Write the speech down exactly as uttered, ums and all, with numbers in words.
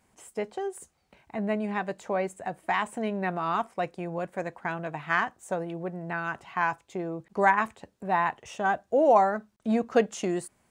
stitches. And then you have a choice of fastening them off like you would for the crown of a hat, so that you would not have to graft that shut, or you could choose